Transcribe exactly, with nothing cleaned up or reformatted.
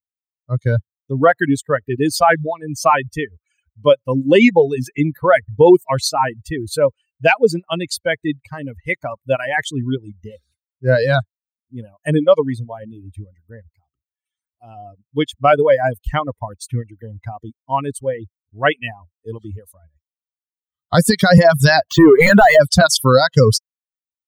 Okay. The record is correct. It is side one and side two, but the label is incorrect. Both are side two. So that was an unexpected kind of hiccup that I actually really did. Yeah, yeah. You know, and another reason why I needed two hundred gram copy, uh, which, by the way, I have Counterparts two hundred gram copy on its way right now. It'll be here Friday. I think I have that too, and I have Test for Echoes.